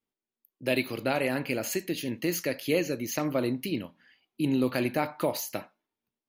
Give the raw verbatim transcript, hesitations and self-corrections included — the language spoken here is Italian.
Da ricordare anche la settecentesca chiesa di San Valentino, in località Costa.